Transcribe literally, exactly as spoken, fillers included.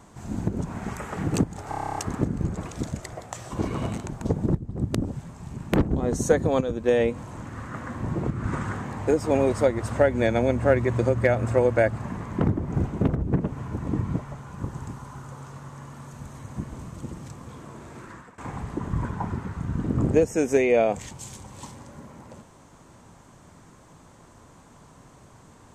My second one of the day. This one looks like it's pregnant. I'm going to try to get the hook out and throw it back. This is a uh,